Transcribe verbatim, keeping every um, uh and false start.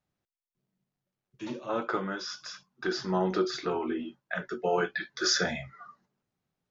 The alchemist dismounted slowly, and the boy did the same.